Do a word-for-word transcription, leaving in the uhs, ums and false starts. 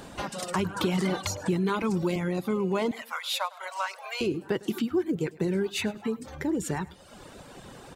I get it. You're not a wherever, whenever shopper like me. But if you want to get better at shopping, go to Zappos.